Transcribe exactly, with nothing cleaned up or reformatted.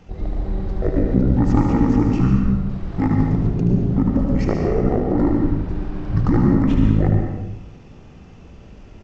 dari perusahaan apa yang digali oleh seniman.